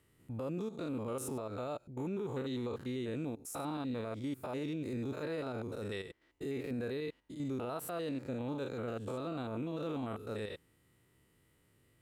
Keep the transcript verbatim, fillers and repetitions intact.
ಬಂದೂಕನ್ನು ಬಳಸುವಾಗ ಗುಂಡು ಹೊಡೆಯುವ ಕ್ರಿಯೆಯನ್ನು ಸಾಮಾನ್ಯವಾಗಿ ಫೈರಿಂಗ್ ಎಂದು ಕರೆಯಲಾಗುತ್ತದೆ, ಏಕೆಂದರೆ ಇದು ರಾಸಾಯನಿಕ ನೋದಕಗಳ ಜ್ವಲನವನ್ನು ಮೊದಲು ಮಾಡುತ್ತದೆ.